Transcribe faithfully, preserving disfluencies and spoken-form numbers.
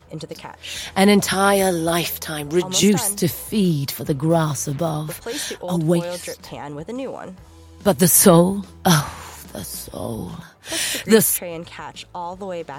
into the catch. An entire lifetime reduced to feed for the grass above. Replace the old oil drip pan with a new one. But the soul? Oh, the soul. Push the grease tray and catch all the way back